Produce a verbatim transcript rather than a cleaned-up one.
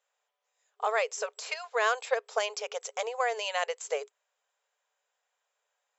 All right, so two round-trip plane tickets anywhere in the United States.